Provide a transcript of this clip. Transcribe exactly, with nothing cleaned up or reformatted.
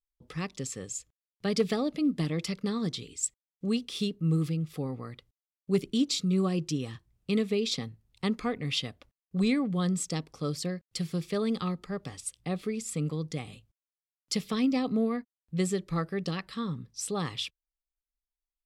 practices. By developing better technologies, we keep moving forward. With each new idea, innovation, and partnership, we're one step closer to fulfilling our purpose every single day. To find out more, visit parker dot com slash